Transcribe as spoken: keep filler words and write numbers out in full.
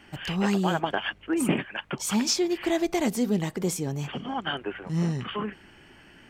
とはいえまだまだ暑いんだなと。先週に比べたらずいぶん楽ですよね。そうなんですよ、うん、本当そういう